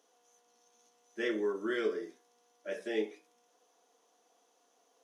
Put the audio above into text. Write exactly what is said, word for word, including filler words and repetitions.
they were really, I think,